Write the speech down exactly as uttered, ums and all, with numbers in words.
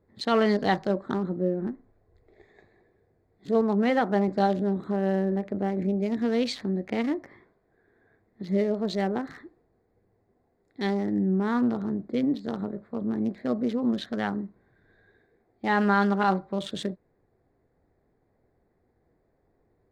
Zal in het echt ook gaan gebeuren. Zondagmiddag ben ik thuis nog uh, lekker bij een vriendin geweest van de kerk. Dat is heel gezellig. En maandag en dinsdag heb ik volgens mij niet veel bijzonders gedaan. Ja, maandagavond postgestuk.